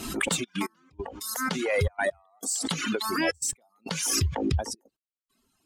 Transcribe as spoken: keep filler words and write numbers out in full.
Look to you, the A I asked, looking askance, as if